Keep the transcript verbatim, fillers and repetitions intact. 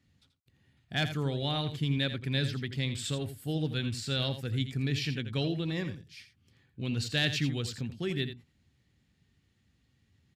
After a while, King Nebuchadnezzar became so full of himself that he commissioned a golden image. When the statue was completed,